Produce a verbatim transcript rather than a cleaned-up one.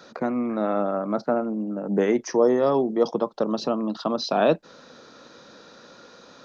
كان آه، مثلا بعيد شوية وبياخد أكتر مثلا من خمس ساعات.